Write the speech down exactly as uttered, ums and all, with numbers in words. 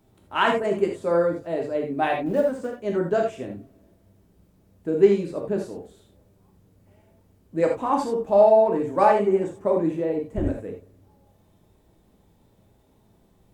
I think it serves as a magnificent introduction to these epistles. The Apostle Paul is writing to his protege Timothy.